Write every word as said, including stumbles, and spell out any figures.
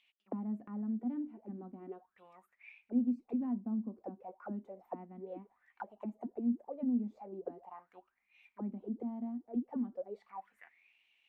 Bár az állam teremthetne magának pénzt, mégis privát bankoktól kell kölcsönt felvennie, akik ezt a pénzt ugyanúgy a semmiből teremtik, majd a hitelre még kamatot is kell fizetni.